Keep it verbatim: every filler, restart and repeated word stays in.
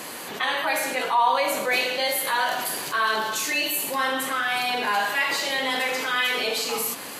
And of course, you can always break this up. Um, treats one time, uh, affection another time. If she's